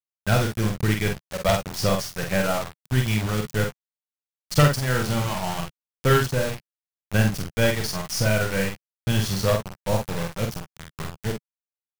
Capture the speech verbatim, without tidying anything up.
Now they're feeling pretty good about themselves as they head out on a three-game road trip. Starts in Arizona on Thursday, then to Vegas on Saturday, finishes up in Buffalo. That's a good